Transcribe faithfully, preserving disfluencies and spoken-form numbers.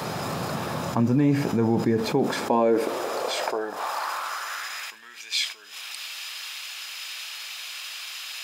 Underneath there will be a Torx five screw. Remove this screw.